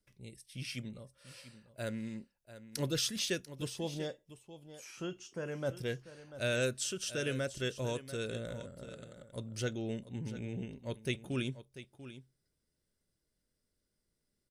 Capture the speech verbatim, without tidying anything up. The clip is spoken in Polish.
nie jest ci zimno. Um, um, odeszliście dosłownie, dosłownie trzy cztery metry, trzy cztery metry od, od, od brzegu, od, brzegu, od tej kuli. Od tej kuli.